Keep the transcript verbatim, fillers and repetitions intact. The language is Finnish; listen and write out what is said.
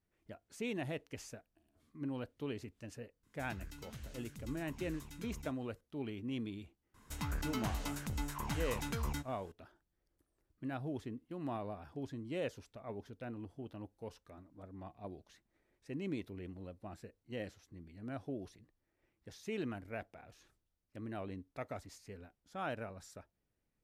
Ja siinä hetkessä minulle tuli sitten se käännekohta. Eli mä en tiennyt, mistä mulle tuli nimi Jumala. Jeesus, auta. Minä huusin Jumalaa, huusin Jeesusta avuksi, jota en ollut huutanut koskaan varmaan avuksi. Se nimi tuli mulle vaan se Jeesus-nimi ja mä huusin. Ja silmän räpäys. Ja minä olin takaisin siellä sairaalassa